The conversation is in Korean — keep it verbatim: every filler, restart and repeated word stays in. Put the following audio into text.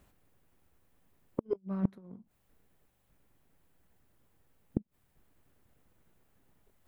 응, 맞아.